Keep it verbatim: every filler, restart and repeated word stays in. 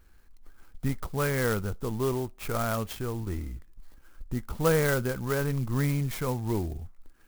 Declare that the little child shall lead. Declare that red and green shall rule.